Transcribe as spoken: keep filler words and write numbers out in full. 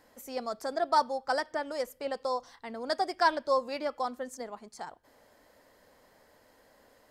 CM Chandrababu కలెక్టర్లు ఎస్పీలతో and ఉన్నతాధికారులతో video conference నిర్వహించారు.